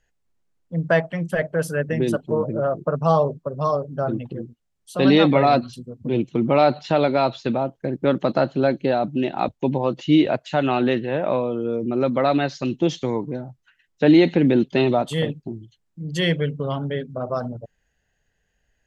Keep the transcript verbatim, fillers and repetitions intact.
Impacting factors रहते हैं इन बिल्कुल सबको अ, बिल्कुल प्रभाव प्रभाव डालने के बिल्कुल। लिए। चलिए, समझना बड़ा पड़ेगा इन अच्छा, चीजों को। बिल्कुल बड़ा अच्छा लगा आपसे बात करके, और पता चला कि आपने आपको बहुत ही अच्छा नॉलेज है, और मतलब बड़ा मैं संतुष्ट हो गया। चलिए फिर मिलते हैं, बात जी। करते हैं। जी बिल्कुल, हम भी बाद में